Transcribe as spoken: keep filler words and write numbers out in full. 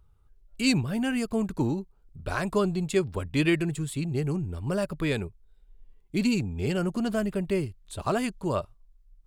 ఈ మైనర్ ఎకౌంటుకు బ్యాంకు అందించే వడ్డీ రేటును చూసి నేను నమ్మలేకపోయాను. ఇది నేను అనుకున్న దానికంటే చాలా ఎక్కువ!